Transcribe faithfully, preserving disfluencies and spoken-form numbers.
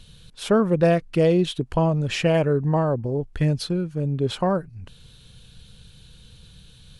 Servadac gazed upon the shattered marble, pensive and disheartened.